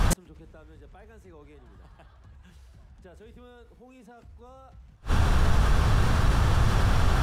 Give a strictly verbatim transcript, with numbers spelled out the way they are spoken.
했으면 좋겠다 하면 이제 빨간색 어게인입니다. 자, 저희 팀은 홍의삭과